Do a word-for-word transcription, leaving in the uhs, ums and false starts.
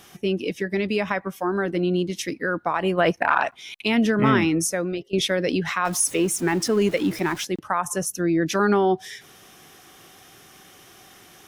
think if you're going to be a high performer, then you need to treat your body like that and your mm. mind. So making sure that you have space mentally that you can actually process through your journal,